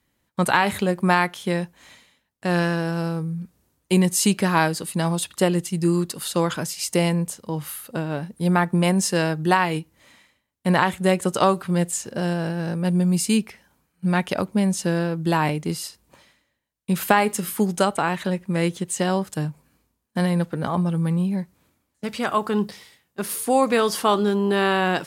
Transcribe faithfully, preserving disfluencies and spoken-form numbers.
Want eigenlijk maak je uh, in het ziekenhuis, of je nou hospitality doet of zorgassistent, of uh, je maakt mensen blij. En eigenlijk deed ik dat ook met, uh, met mijn muziek. Maak je ook mensen blij. Dus in feite voelt dat eigenlijk een beetje hetzelfde. Alleen op een andere manier. Heb jij ook een, een voorbeeld van een, uh,